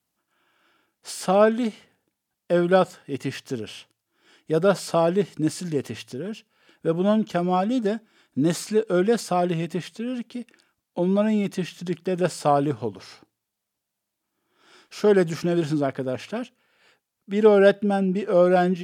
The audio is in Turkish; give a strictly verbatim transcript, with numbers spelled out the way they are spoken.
salih evlat yetiştirir ya da salih nesil yetiştirir ve bunun kemali de nesli öyle salih yetiştirir ki onların yetiştirdikleri de salih olur. Şöyle düşünebilirsiniz arkadaşlar. Bir öğretmen bir öğrenci